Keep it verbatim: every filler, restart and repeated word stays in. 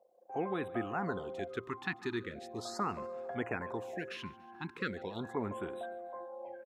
Always be laminated to protect it against the sun, mechanical friction, and chemical influences.